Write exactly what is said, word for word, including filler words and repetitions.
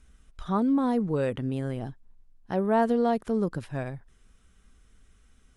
"'Pon my word, Amelia, I rather like the look of her."